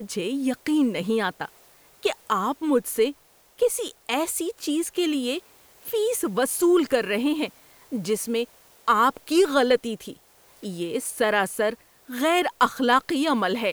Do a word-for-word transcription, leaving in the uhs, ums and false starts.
مجھے یقین نہیں آتا کہ آپ مجھ سے کسی ایسی چیز کے لیے فیس وصول کر رہے ہیں جس میں آپ کی غلطی تھی۔ یہ سراسر غیر اخلاقی عمل ہے۔